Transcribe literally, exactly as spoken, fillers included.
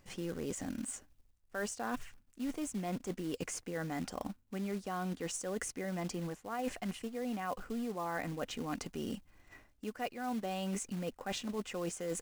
A few reasons. First off, youth is meant to be experimental. When you're young, you're still experimenting with life and figuring out who you are and what you want to be. You cut your own bangs, you make questionable choices,